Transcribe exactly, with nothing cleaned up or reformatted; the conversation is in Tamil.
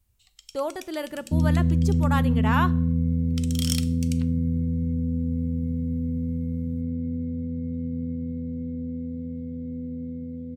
தோட்டத்துல இருக்கிற பூவெல்லாம் பிச்சு போடாதீங்கடா.